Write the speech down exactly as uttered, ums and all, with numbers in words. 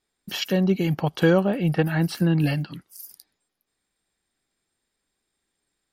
Selbstständige Importeure in den einzelnen Ländern.